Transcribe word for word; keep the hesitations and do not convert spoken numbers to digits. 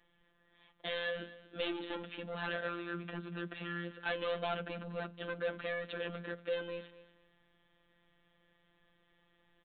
And maybe some people had it earlier because of their parents. I know a lot of people who have immigrant parents or immigrant families.